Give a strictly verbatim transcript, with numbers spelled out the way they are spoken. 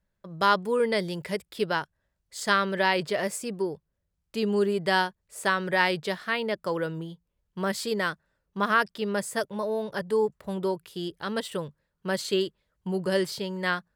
ꯕꯥꯕꯨꯔꯅ ꯂꯤꯡꯈꯠꯈꯤꯕ ꯁꯥꯝꯔꯥꯖ꯭ꯌ ꯑꯁꯤꯕꯨ ꯇꯤꯃꯨꯔꯤꯗ ꯁꯥꯝꯔꯥꯖ꯭ꯌ ꯍꯥꯏꯅ ꯀꯧꯔꯝꯃꯤ, ꯃꯁꯤꯅ ꯃꯍꯥꯛꯀꯤ ꯃꯁꯛ ꯃꯑꯣꯡ ꯑꯗꯨ ꯐꯣꯡꯗꯣꯛꯈꯤ ꯑꯃꯁꯨꯡ ꯃꯁꯤ ꯃꯨꯘꯜꯁꯤꯡꯅ